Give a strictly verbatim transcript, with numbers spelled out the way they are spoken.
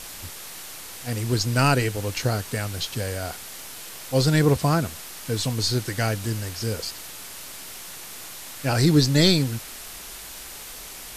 And he was not able to track down this J I. Wasn't able to find him. It was almost as if the guy didn't exist. Now, he was named